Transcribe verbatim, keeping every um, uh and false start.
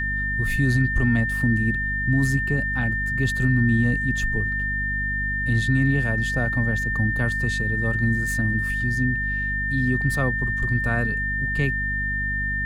O Fusing promete fundir música, arte, gastronomia e desporto. A Engenharia Rádio está à conversa com Carlos Teixeira, da organização do Fusing, e eu começava por perguntar o que é